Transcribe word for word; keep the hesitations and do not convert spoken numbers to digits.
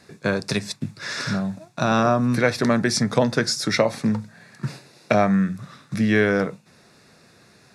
äh, driften. Genau. Ähm, Vielleicht um ein bisschen Kontext zu schaffen, ähm, wir